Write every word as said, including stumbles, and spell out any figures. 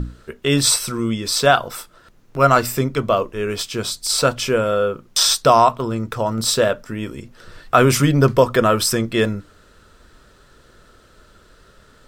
is through yourself. When I think about it, it's just such a startling concept, really. I was reading the book and I was thinking,